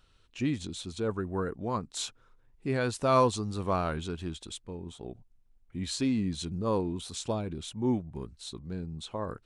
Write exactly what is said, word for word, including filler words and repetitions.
Jesus is everywhere at once. He has thousands of eyes at his disposal. He sees and knows the slightest movements of men's hearts.